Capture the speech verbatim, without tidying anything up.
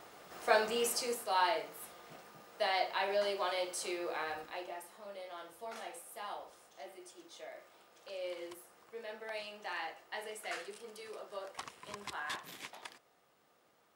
from these two slides that I really wanted to, um, I guess, hone in on for myself as a teacher is remembering that, as I said, you can do a book in class,